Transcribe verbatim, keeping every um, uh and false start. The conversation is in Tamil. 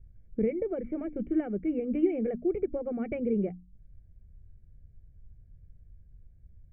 ரெண்டு வருஷமா சுற்றுலாவுக்கு எங்கேயும் எங்களை கூட்டிட்டு போக மாட்டேங்கிறீங்க.